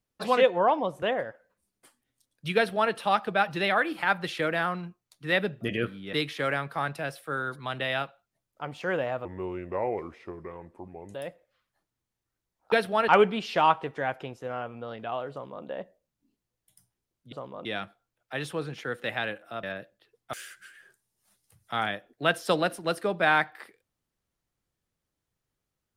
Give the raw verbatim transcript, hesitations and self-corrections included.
Oh, wanna, shit, we're almost there. Do you guys want to talk about, do they already have the showdown? Do they have a they do. big showdown contest for Monday up? I'm sure they have a, a million dollar showdown for Monday. You guys want to? I would be shocked if DraftKings did not have a million dollars on Monday. On Monday. Yeah. I just wasn't sure if they had it up yet. All right. Let's, so let's, let's go back.